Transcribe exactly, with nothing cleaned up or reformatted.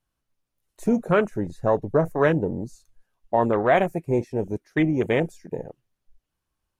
Two countries held referendums on the ratification of the Treaty of Amsterdam.